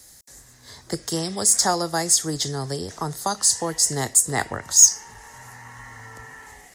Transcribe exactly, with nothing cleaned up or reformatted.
The game was televised regionally on Fox Sports Net's networks.